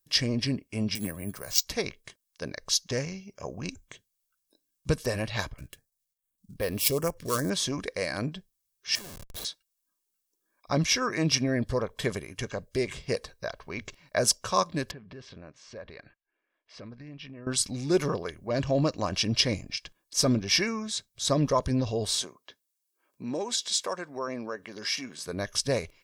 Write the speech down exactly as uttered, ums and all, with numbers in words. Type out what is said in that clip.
change in engineering dress take? The next day? A week? But then it happened. Ben showed up wearing a suit and shoes. I'm sure engineering productivity took a big hit that week as cognitive dissonance set in. Some of the engineers literally went home at lunch and changed, some into shoes, some dropping the whole suit. Most started wearing regular shoes the next day,